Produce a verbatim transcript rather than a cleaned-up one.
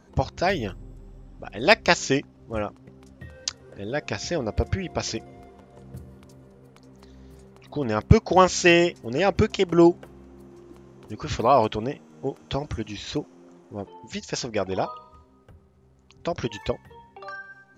portail, bah, elle l'a cassé. Voilà. Elle l'a cassé, on n'a pas pu y passer. Du coup, on est un peu coincé. On est un peu keblo. Du coup, il faudra retourner au temple du sceau. On va vite fait sauvegarder là. Temple du temps.